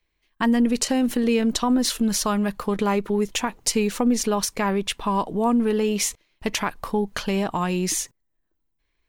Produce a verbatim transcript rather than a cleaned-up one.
And then a return for Liam Thomas from the Sign record label with track two from his Lost Garage Part one release, a track called Clear Eyes.